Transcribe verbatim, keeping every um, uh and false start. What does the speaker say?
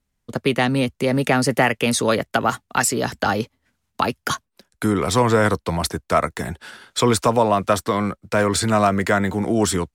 pitää miettiä, mikä on se tärkein suojattava asia tai paikka. Kyllä, se on se ehdottomasti tärkein. Se olisi tavallaan, tästä on, tämä ei ole sinällään mikään niin kuin uusi juttu,